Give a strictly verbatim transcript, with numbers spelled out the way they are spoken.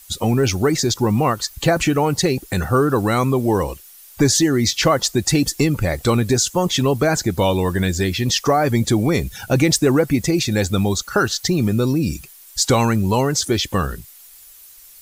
owner's racist remarks captured on tape and heard around the world. The series charts the tape's impact on a dysfunctional basketball organization striving to win against their reputation as the most cursed team in the league. Starring Lawrence Fishburne.